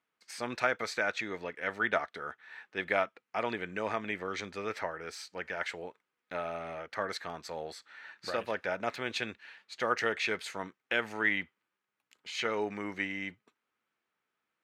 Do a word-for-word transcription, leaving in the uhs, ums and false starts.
some type of statue of like every Doctor. They've got, I don't even know how many versions of the TARDIS, like actual uh, TARDIS consoles, stuff right. like that. Not to mention Star Trek ships from every show, movie,